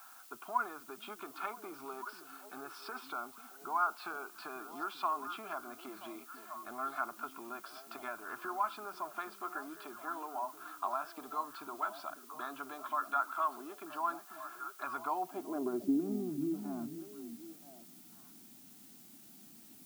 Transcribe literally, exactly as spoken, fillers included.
The point is that you can take these licks and this system, go out to, to your song that you have in the key of G, and learn how to put the licks together. If you're watching this on Facebook or YouTube, here in a little while, I'll ask you to go over to the website, banjo ben clark dot com, where you can join as a Gold Pick member, as many of you have.